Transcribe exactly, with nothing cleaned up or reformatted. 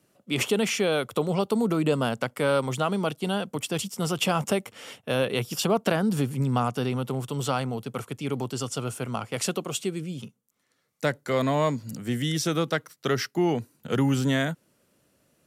Ještě než k tomuhle tomu dojdeme, tak možná mi, Martine, pojďte říct na začátek, jaký třeba trend vy vnímáte, dejme tomu v tom zájmu, ty prvky té robotizace ve firmách. Jak se to prostě vyvíjí? Tak no, vyvíjí se to tak trošku různě.